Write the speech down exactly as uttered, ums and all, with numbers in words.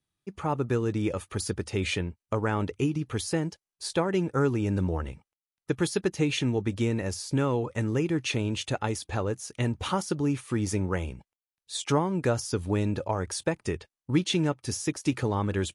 Probability of precipitation, around eighty percent, starting early in the morning. The precipitation will begin as snow and later change to ice pellets and possibly freezing rain. Strong gusts of wind are expected, reaching up to sixty kilometers